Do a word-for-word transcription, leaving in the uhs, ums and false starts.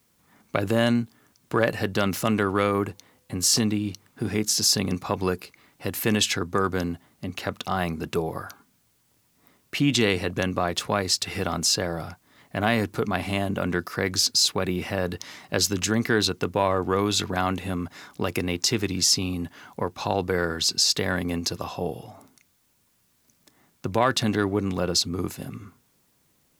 By then, Brett had done Thunder Road, and Cindy, who hates to sing in public, had finished her bourbon and kept eyeing the door. P J had been by twice to hit on Sarah, and I had put my hand under Craig's sweaty head as the drinkers at the bar rose around him like a nativity scene or pallbearers staring into the hole. The bartender wouldn't let us move him.